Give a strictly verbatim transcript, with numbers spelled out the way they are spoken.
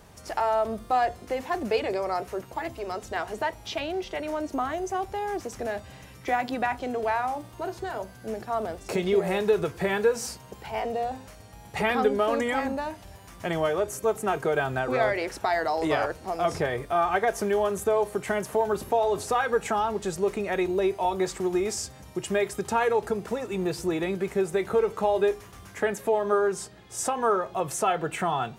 Um, but they've had the beta going on for quite a few months now. Has that changed anyone's minds out there? Is this going to drag you back into WoW? Let us know in the comments. Can you handle the pandas? The panda? Pandemonium? The panda? Anyway, let's let's not go down that we road. We already expired all of yeah. our puns. Okay, uh, I got some new ones though for Transformers Fall of Cybertron, which is looking at a late August release, which makes the title completely misleading because they could have called it Transformers Summer of Cybertron.